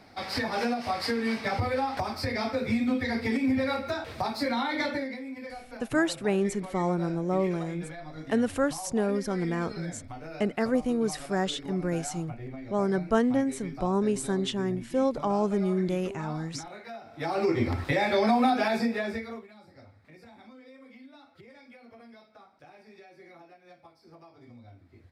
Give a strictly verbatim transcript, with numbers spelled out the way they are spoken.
පක්ෂේ හදලා පක්ෂ වෙනුවෙන් කැප වෙලා පක්ෂේ ගත දීන්දුත් එක කෙලින් හිටගත්ත පක්ෂේ නායකත්වයේ කෙලින් හිටගත්ත. The first rains had fallen on the lowlands and the first snows on the mountains, and everything was fresh and bracing, while an abundance of balmy sunshine filled all the noonday hours.